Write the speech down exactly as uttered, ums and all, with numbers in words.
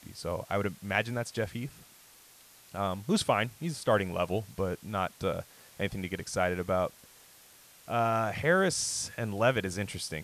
fifty. So I would imagine that's Jeff Heath, um, who's fine. He's starting level, but not uh, anything to get excited about. Uh, Harris and Levitt is interesting.